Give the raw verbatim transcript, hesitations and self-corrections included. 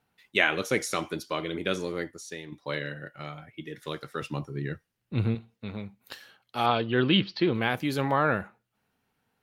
Yeah, it looks like something's bugging him. He doesn't look like the same player uh, he did for like the first month of the year. Mm-hmm, mm-hmm. Uh, your Leafs too, Matthews and Marner.